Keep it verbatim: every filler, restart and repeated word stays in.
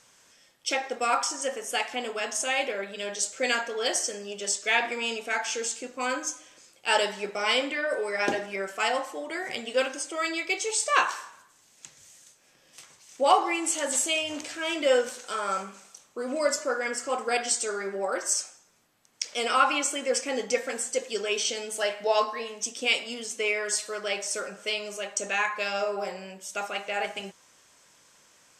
check the boxes if it's that kind of website, or, you know, just print out the list and you just grab your manufacturer's coupons out of your binder or out of your file folder and you go to the store and you get your stuff. Walgreens has the same kind of um, rewards program. It's called Register Rewards. And obviously there's kind of different stipulations, like Walgreens, you can't use theirs for like certain things like tobacco and stuff like that, I think.